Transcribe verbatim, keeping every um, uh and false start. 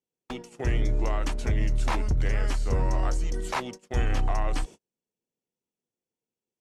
Two twin blocks turn you to a dancer. I see two twin eyes.